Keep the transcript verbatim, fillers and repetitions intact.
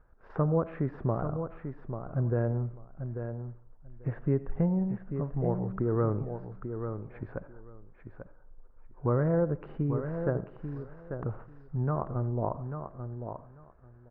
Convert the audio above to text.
Somewhat she smiled, Somewhat she smiled, and then, and then, if the opinions if the of mortals be erroneous, mortals be erroneous, she said, she said, where'er the key of sense doth not unlock, not unlock.